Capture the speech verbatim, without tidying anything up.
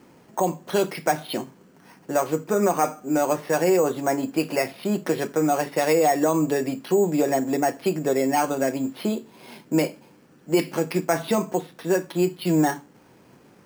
comme préoccupation. Alors je peux me, me référer aux humanités classiques, je peux me référer à l'homme de Vitruvio, l'emblématique de Leonardo da Vinci, mais des préoccupations pour ce qui est humain.